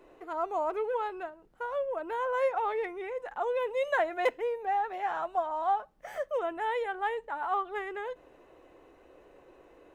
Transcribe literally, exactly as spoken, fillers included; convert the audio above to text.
หาหมอทุกวันน่ะถ้าหัวหน้าไล่ออกอย่างนี้จะเอาเงินที่ไหนไปให้แม่ไปหาหมอหัวหน้าอย่าไล่จ๋าออกเลยนะ